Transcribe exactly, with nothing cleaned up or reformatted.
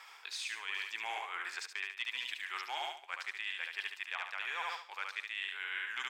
sur effectivement euh, les aspects techniques du logement, on va traiter la qualité de l'air intérieur, on va traiter euh, le